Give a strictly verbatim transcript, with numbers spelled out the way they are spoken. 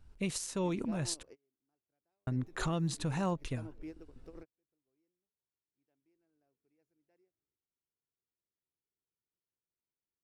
If so, your master comes to help you.